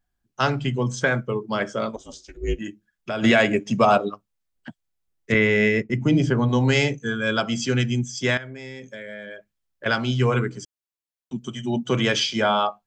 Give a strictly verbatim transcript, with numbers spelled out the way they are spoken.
Anche i call center ormai saranno sostituiti dall'A I che ti parla. E, e quindi secondo me eh, la visione d'insieme è, è la migliore perché se tutto di tutto riesci a